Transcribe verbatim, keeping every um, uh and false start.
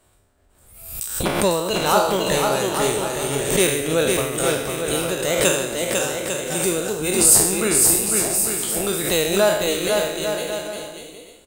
இப்போ வந்து லாக்டவுன் டைமுக்கு எப்படி ரினிவல் பண்ணுறது எங்கே தேக்கிறது தேக்கிறது இது வந்து வெரி சிம்பிள் சிம்பிள் உங்ககிட்ட எல்லா எல்லா